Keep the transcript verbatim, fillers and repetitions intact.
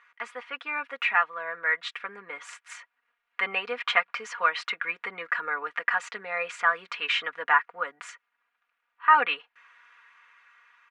As the figure of the traveler emerged from the mists, the native checked his horse to greet the newcomer with the customary salutation of the backwoods. "Howdy."